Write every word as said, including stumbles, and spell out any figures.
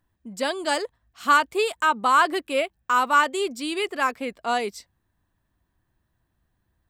जङ्गल हाथी आ बाघ के आबादी जीवित रखैत अछि।